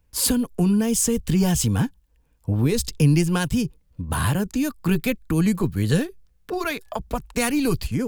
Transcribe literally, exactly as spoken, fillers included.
सन् उन्नाइस सय त्रियासीमा वेस्ट इन्डिजमाथि भारतीय क्रिकेट टोलीको विजय पुरै अपत्यारिलो थियो!